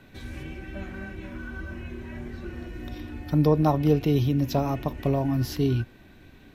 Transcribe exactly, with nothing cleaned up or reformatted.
Kan dawtnak vialte hi na caah pakpalawng an si.